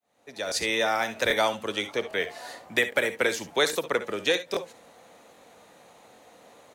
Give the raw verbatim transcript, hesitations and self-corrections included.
Ya se ha entregado un proyecto de, pre, de pre-presupuesto, preproyecto.